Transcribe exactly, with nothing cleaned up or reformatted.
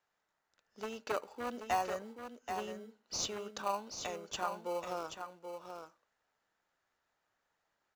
Lee Gyok-hoon, Alan, Lim Siu-tong, and Chang Bo-he.